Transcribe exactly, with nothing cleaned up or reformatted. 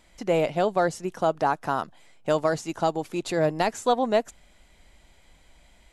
today at hill varsity club dot com. Hill Varsity Club will feature a next-level mix